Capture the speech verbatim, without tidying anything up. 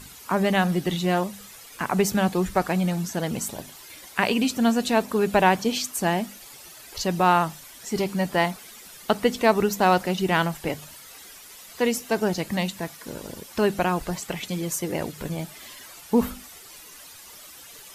aby nám vydržel a aby jsme na to už pak ani nemuseli myslet. A i když to na začátku vypadá těžce, třeba si řeknete, od teďka budu vstávat každý ráno v pět. To, když si to takhle řekneš, tak to vypadá úplně strašně děsivě, úplně uf.